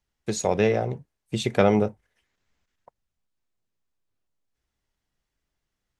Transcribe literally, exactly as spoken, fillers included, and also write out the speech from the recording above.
في السعودية يعني؟ مفيش الكلام ده.